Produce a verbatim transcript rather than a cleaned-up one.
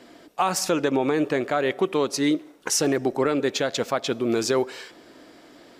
astfel de momente în care cu toții să ne bucurăm de ceea ce face Dumnezeu.